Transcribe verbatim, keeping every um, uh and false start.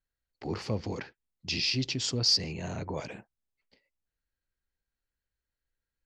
Por favor, digite sua senha agora.